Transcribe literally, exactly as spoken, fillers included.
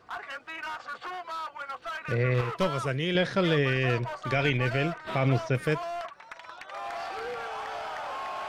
טוב, אז אני אלך על גארי נבל פעם נוספת.